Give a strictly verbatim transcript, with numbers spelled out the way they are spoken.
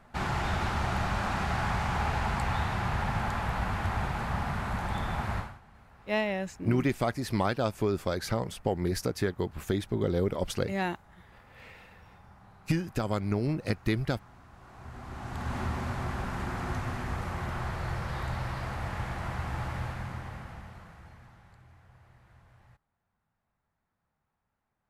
Ja, ja, sådan. Nu er det faktisk mig, der har fået Frederikshavns borgmester til at gå på Facebook og lave et opslag. Ja. Gid, der var nogen af dem, der...